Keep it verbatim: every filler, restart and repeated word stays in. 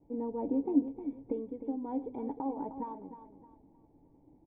You know, what do you think? Thank you so much, and oh, I promise.